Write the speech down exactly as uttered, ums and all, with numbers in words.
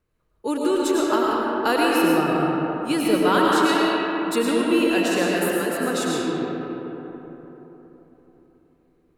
اردو چھُ اکھ عری زبان یہِ زبان چھِ جنوبی ایشیاہَس منٛز مشہوٗر۔